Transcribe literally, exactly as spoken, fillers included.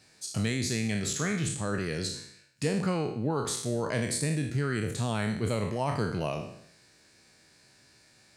amazing, and the strangest part is, Demko works for an extended period of time without a blocker glove.